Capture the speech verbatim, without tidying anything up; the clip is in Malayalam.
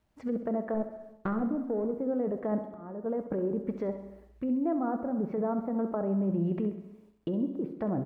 വിൽപ്പനക്കാർ ആദ്യം പോളിസികൾ എടുക്കാൻ ആളുകളെ പ്രേരിപ്പിച്ച് പിന്നെ മാത്രം വിശദാംശങ്ങൾ പറയുന്ന രീതി എനിക്കിഷ്ടമല്ല.